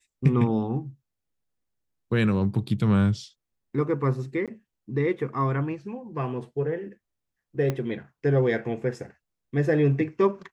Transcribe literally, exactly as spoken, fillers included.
No, Bueno, va un poquito más. lo que pasa es que, de hecho, ahora mismo vamos por el... De hecho, mira, te lo voy a confesar. Me salió un TikTok